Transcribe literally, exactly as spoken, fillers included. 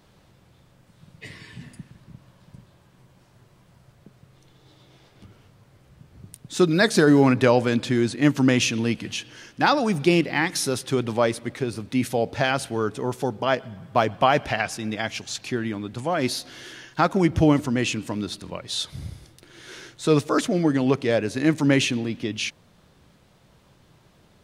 So the next area we want to delve into is information leakage. Now that we've gained access to a device because of default passwords or for by, by bypassing the actual security on the device, how can we pull information from this device? So the first one we're going to look at is information leakage